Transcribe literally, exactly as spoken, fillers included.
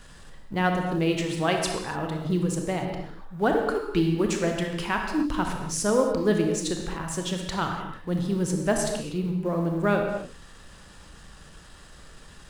Now that the Major's lights were out and he was abed, what it could be which rendered Captain Puffin so oblivious to the passage of time when he was investigating Roman Road.